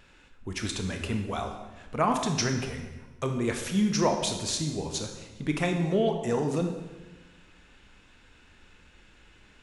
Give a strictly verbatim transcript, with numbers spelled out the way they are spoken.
which was to make him well. But after drinking only a few drops of the seawater, he became more ill than